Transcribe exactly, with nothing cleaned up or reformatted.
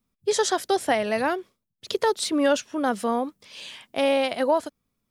Ίσως αυτό θα έλεγα. Κοιτάω τις σημειώσεις που να δω. Ε, εγώ θα